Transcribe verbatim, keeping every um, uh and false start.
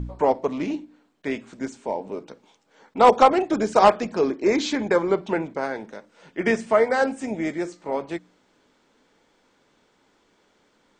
properly take this forward. Now coming to this article, Asian Development Bank, it is financing various projects